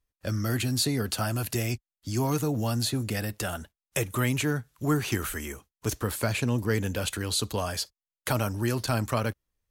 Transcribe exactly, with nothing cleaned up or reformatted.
Emergency or time of day, you're the ones who get it done. At Grainger, we're here for you with professional-grade industrial supplies. Count on real-time product